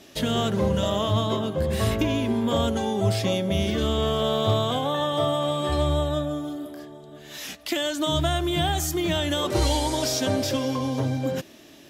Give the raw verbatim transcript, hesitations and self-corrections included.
Csarunak immanósi miak Kes novem jes miaj na promotion čum